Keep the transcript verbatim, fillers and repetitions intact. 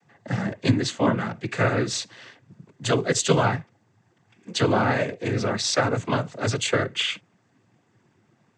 uh, in this format because it's July. July is our Sabbath month as a church.